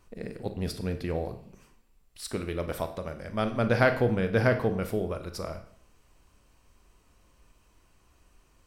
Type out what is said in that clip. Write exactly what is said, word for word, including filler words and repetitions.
eh, åtminstone inte jag skulle vilja befatta mig med. Men, men det, här kommer, det här kommer få väldigt så här